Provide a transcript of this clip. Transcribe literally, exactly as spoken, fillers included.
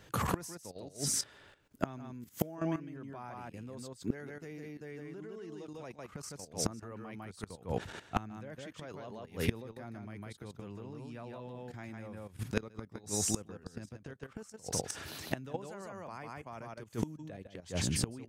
crystals um, form in your body, and those they're, they they literally look like crystals under a microscope. Um, they're actually quite lovely. If you look on a microscope, they're little yellow kind of. They look like little slivers, but they're crystals, and those are a byproduct of food digestion. So we